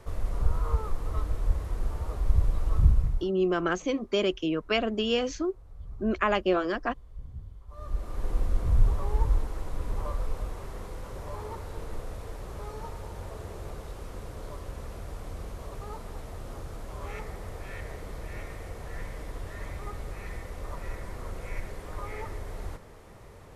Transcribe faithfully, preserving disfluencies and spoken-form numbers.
y mi mamá se entere que yo perdí eso, mm, a la que van acá.